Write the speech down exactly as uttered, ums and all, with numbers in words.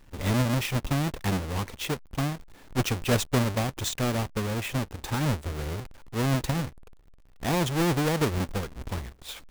ammunition plant and the rocket ship plant, which have just been about to start operation at the time of the raid, were intact, as were the other important plants.